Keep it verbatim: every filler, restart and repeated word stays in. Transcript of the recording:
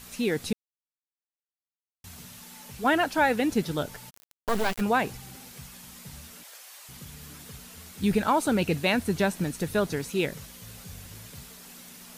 Tier two. Why not try a vintage look? Or black and white? You can also make advanced adjustments to filters here.